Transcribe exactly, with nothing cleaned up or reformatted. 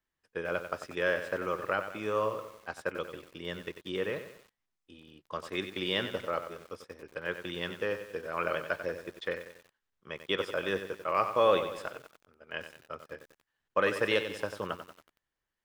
te da la facilidad de hacerlo rápido, hacer lo que el cliente quiere y conseguir clientes rápido. Entonces, el tener clientes te da la ventaja de decir, che, me quiero salir de este trabajo y me salgo, ¿entendés? Entonces, por ahí sería quizás una,